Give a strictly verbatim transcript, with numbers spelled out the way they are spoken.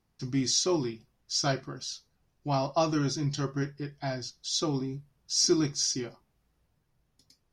to be solely Cyprus, while others interpret it as solely Cilicia.